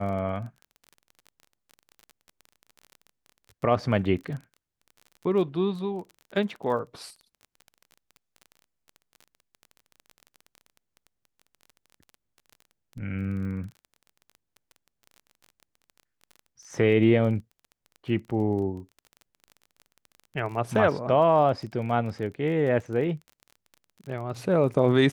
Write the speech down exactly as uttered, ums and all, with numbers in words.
Uh, próxima dica. Produzo anticorpos. Hum, seriam tipo É uma célula. mastose, tomar não sei o que, essas aí? É uma célula, talvez